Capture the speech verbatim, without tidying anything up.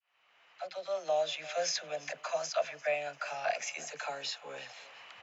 A total loss refers to when the cost of repairing a car exceeds the car's worth.